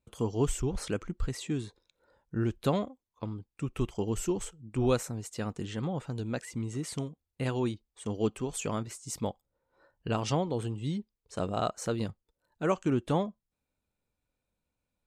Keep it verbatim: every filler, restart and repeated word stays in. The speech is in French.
notre ressource la plus précieuse. Le temps, comme toute autre ressource, doit s'investir intelligemment afin de maximiser son R O I, son retour sur investissement. L'argent, dans une vie, ça va, ça vient. Alors que le temps,